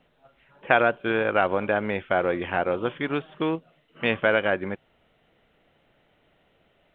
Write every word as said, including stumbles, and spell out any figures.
تردد روان در محورهای هراز و فیروزکوه، محور قدیم